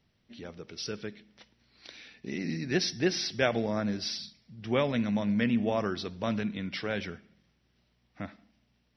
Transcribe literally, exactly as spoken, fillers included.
You have the Pacific. This, this Babylon is dwelling among many waters, abundant in treasure. Huh.